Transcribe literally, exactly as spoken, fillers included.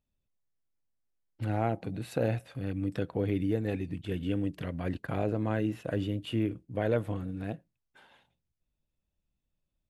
Ah, tudo certo. É muita correria, né, ali do dia a dia, muito trabalho de casa, mas a gente vai levando, né?